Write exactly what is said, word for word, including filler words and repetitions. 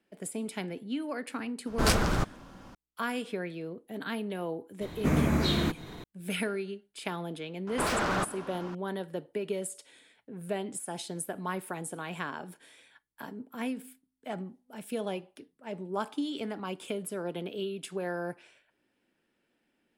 At the same time that you are trying to work, I hear you, and I know that it can be very challenging. And this has honestly been one of the biggest vent sessions that my friends and I have. Um, I've, um, I feel like I'm lucky in that my kids are at an age where